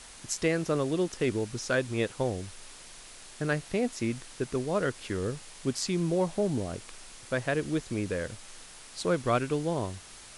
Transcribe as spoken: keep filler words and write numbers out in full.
It stands on a little table beside me at home, and I fancied that the water cure would seem more homelike if I had it with me there, so I brought it along.